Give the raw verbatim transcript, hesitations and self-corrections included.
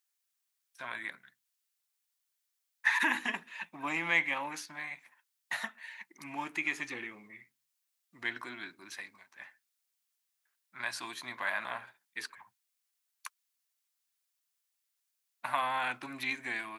समझ गया मैं। वही मैं कह रहा हूँ उसमें मोती कैसे जड़े होंगे? बिल्कुल, बिल्कुल, सही बात है। मैं सोच नहीं पाया ना इसको। हाँ, तुम जीत गए हो।